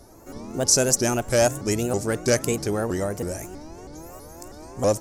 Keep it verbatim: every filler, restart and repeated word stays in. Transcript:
Let's set us down a path leading over a decade to where we are today. Love